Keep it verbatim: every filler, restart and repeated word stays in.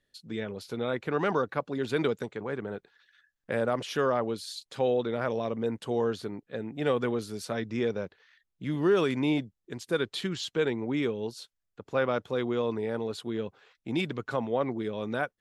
the analyst. And I can remember a couple of years into it thinking, wait a minute. And I'm sure I was told, and I had a lot of mentors, and, and, you know, there was this idea that you really need, instead of two spinning wheels, the play-by-play wheel and the analyst wheel, you need to become one wheel. And that